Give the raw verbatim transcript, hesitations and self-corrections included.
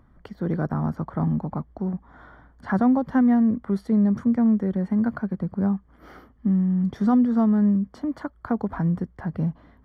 바퀴 소리가 나와서 그런 것 같고, 자전거 타면 볼 수 있는 풍경들을 생각하게 되고요. 음, 주섬주섬은 침착하고 반듯하게